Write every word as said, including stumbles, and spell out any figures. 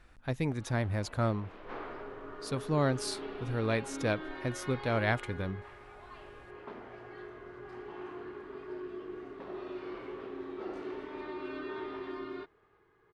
I think the time has come. So Florence, with her light step, had slipped out after them.